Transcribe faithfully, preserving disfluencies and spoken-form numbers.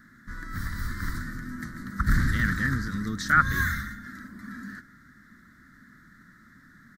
Damn, the game is a little choppy.